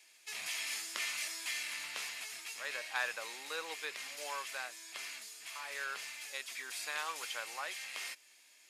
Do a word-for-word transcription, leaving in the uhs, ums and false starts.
Right, that added a little bit more of that higher, edgier sound, which I like.